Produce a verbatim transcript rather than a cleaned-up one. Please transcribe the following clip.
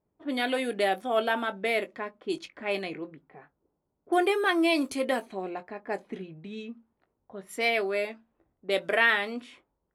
nyalo yudo athola maber ka kech kae Nairobi ka. Kuonde mang'eny tedo athola kaka three D, Kosewe, The Branch,